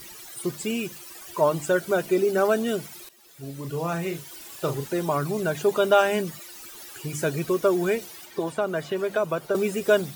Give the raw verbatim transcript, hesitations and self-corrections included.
सुची, कॉन्सर्ट में अकेली न वञ। मूं ॿुधो आहे त हुते माण्हू नशो कंदा आहिनि। थी सघे थो त उहे तोसां नशे में का बदतमीज़ी कनि।